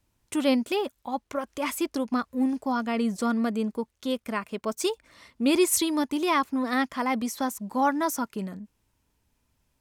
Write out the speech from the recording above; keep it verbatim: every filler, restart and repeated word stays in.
रेस्टुरेन्टले अप्रत्याशित रूपमा उनको अगाडि जन्मदिनको केक राखेपछि मेरी श्रीमतीले आफ्नो आँखालाई विश्वास गर्न सकिनन्।